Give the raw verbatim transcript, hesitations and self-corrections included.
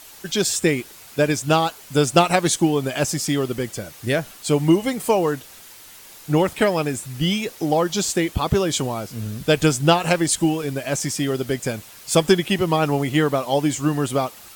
Georgia State that is not does not have a school in the S E C or the Big Ten. Yeah. So moving forward, North Carolina is the largest state population-wise mm-hmm. that does not have a school in the S E C or the Big Ten. Something to keep in mind when we hear about all these rumors about